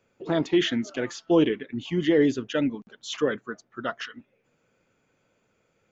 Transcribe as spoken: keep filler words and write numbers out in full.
Plantations get exploited and huge areas of jungle get destroyed for its production.